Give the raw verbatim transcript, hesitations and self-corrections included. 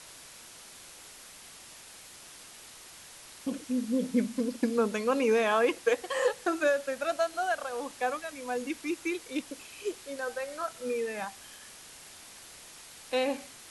No tengo ni idea, ¿viste? O sea, estoy tratando de rebuscar un animal difícil y, y no tengo ni idea.